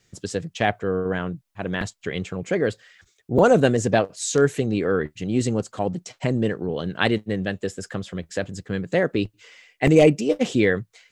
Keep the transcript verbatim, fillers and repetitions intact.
specific chapter around how to master internal triggers. One of them is about surfing the urge and using what's called the ten minute rule. And I didn't invent this. This comes from acceptance and commitment therapy. And the idea here